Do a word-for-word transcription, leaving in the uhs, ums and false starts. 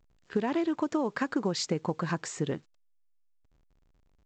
振られることを覚悟して告白する。